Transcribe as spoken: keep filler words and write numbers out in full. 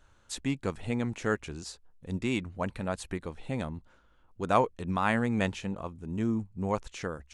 speak of Hingham churches. Indeed, one cannot speak of Hingham without admiring mention of the New North Church.